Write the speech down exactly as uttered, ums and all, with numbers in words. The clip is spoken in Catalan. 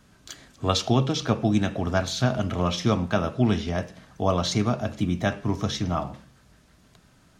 Les quotes que puguin acordar-se en relació amb cada col·legiat o a la seva activitat professional.